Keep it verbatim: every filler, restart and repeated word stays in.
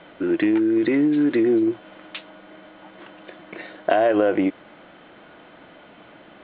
Ooh doo doo doo. I love you.